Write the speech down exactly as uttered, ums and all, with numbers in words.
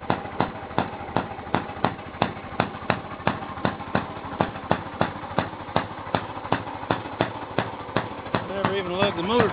Never even lugged the motor